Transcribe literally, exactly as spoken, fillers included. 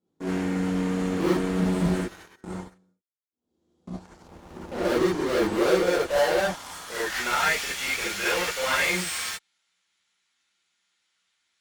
It's nice if you can build a plane.